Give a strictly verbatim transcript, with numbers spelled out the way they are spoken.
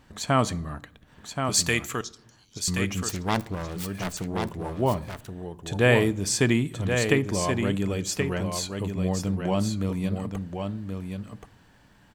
Housing market. The state first. The state emergency rent laws after World War One. Today, the city under state law regulates the rents of more than one million.